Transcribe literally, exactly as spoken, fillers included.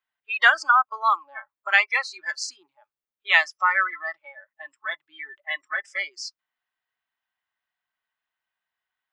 He does not belong there, but I guess you have seen him. He has fiery red hair, and red beard, and red face.